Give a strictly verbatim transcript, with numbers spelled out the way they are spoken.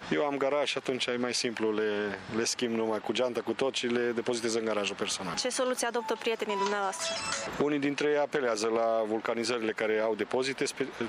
Eu am garaj, atunci e mai simplu, le, le schimb numai cu geanta, cu tot și le depozitez în garajul personal. Ce soluție adoptă prietenii dumneavoastră? Unii dintre ei apelează la vulcanizările care au depozite,